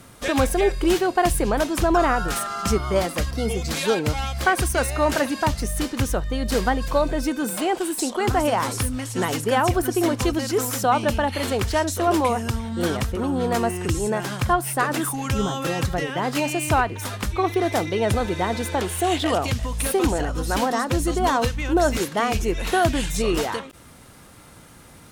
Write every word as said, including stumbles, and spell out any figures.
Promoção incrível para a Semana dos Namorados. De dez a quinze de junho, faça suas compras e participe do sorteio de um vale-compras de duzentos e cinquenta reais. Na Ideal, você tem motivos de sobra para presentear o seu amor. Linha feminina, masculina, calçados e uma grande variedade em acessórios. Confira também as novidades para o São João. Semana dos Namorados Ideal. Novidade todo dia.